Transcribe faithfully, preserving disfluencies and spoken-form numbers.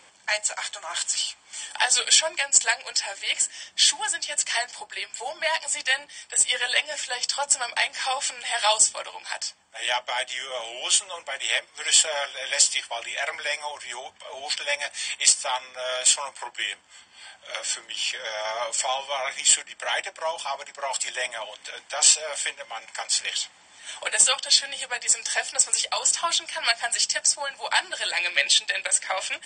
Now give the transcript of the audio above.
eins Komma achtundachtzig. Also schon ganz lang unterwegs. Schuhe sind jetzt kein Problem. Wo merken Sie denn, dass Ihre Länge vielleicht trotzdem beim Einkaufen Herausforderungen hat? Ja, bei den Hosen und bei den Hemden würde ich äh, lästig, weil die Ärmellänge oder die Hosenlänge ist dann äh, schon ein Problem äh, für mich. Äh, vor allem, weil ich nicht so die Breite brauche, aber die braucht die Länge und äh, das äh, findet man ganz schlecht. Und das ist auch das Schöne hier bei diesem Treffen, dass man sich austauschen kann. Man kann sich Tipps holen, wo andere lange Menschen denn was kaufen.